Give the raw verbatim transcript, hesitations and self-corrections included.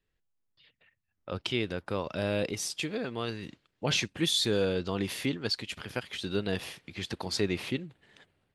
Ok, d'accord. Euh, et si tu veux, moi, moi, je suis plus euh, dans les films. Est-ce que tu préfères que je te donne un fi- que je te conseille des films?